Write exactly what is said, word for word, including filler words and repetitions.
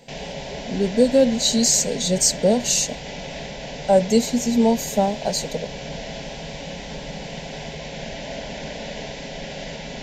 Le Bürgerliches Gesetzbuch a définitivement fin à ce droit.